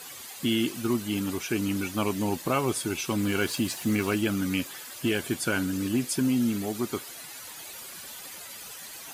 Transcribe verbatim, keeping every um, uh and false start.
и другие нарушения международного права, совершенные российскими военными и официальными лицами, не могут